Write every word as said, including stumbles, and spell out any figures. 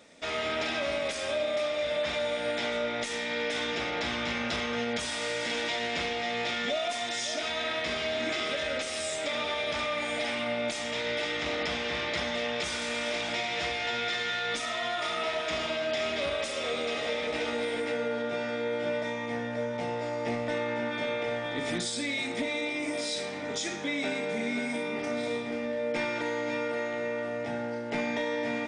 Should be peace.